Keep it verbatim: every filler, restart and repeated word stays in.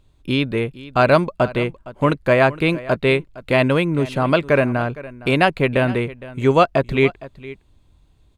ਈ ਦੇ ਅਰੰਭ ਅਤੇ ਹੁਣ ਕਯਾਕਿੰਗ ਅਤੇ ਕੈਨੋਇੰਗ ਨੂੰ ਸ਼ਾਮਲ ਕਰਨ ਨਾਲ ਇਨ੍ਹਾਂ ਖੇਡਾਂ ਦੇ ਯੁਵਾ ਐਥਲੀਟ